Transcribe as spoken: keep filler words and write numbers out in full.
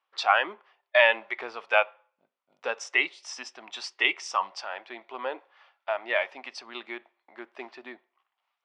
time, and because of that, that staged system just takes some time to implement. Um, yeah, I think it's a really good good thing to do.